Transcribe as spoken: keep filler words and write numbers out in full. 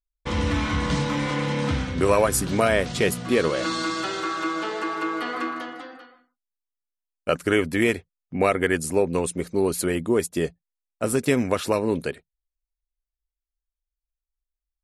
Глава седьмая, часть первая. Открыв дверь, Маргарет злобно усмехнулась своей гости, а затем вошла внутрь.